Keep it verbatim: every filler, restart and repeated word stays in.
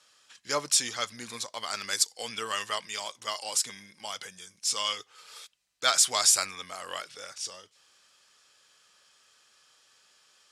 The other two have moved on to other animes on their own without me without asking my opinion. So that's where I stand on the matter right there. So